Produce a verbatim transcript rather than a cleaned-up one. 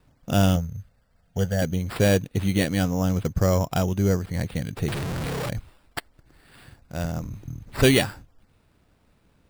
Um, with that being said, if you get me on the line with a pro, I will do everything I can to take your money away. Um, so yeah,